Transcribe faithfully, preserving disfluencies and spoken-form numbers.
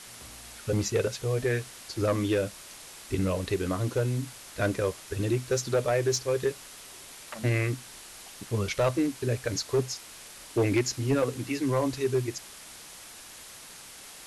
Ich freue mich sehr, dass wir heute zusammen hier den Roundtable machen können. Danke auch, Benedikt, dass du dabei bist heute. Mhm. Bevor wir starten, vielleicht ganz kurz, worum geht es mir? In diesem Roundtable geht es